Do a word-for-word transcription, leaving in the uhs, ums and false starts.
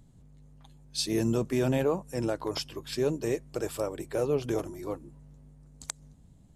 Siendo pionero en la construcción de prefabricados de hormigón.